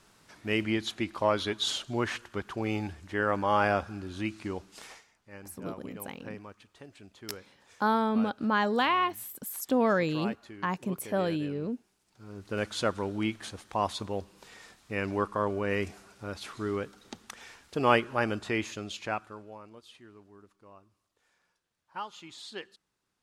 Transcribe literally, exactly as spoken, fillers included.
Maybe it's because it's smushed between Jeremiah and Ezekiel, and uh, we don't insane. pay much attention to it. Um, but, my last um, story I can tell you in, uh, the next several weeks, if possible, and work our way uh, through it. Tonight, Lamentations chapter one. Let's hear the word of God. How she sits